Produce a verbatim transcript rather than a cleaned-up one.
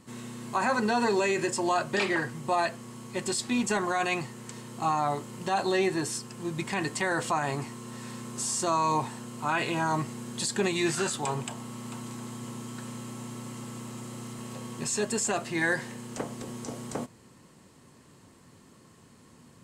I have another lathe that's a lot bigger, but at the speeds I'm running, uh, that lathe is, would be kind of terrifying. So I am just going to use this one. I set this up here.